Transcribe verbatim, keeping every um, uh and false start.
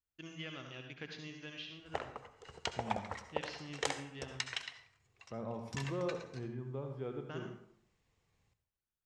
İzledim diyemem ya. Birkaçını izlemişimdir de. Hmm. Hepsini izledim diyemem. Ben aslında Alien'dan ziyade ben...